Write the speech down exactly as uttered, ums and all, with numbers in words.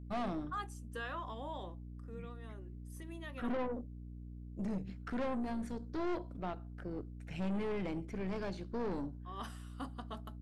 어. 아, 진짜요? 어, 그러면 스미냑이랑 그러, 네. 그러면서 또 막 그 밴을 렌트를 해가지고 아,